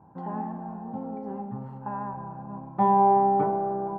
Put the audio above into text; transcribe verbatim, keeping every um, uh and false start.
Times and fire.